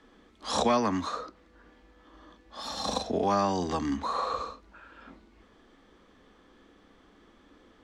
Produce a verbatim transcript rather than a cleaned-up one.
Хваламх, хваламх.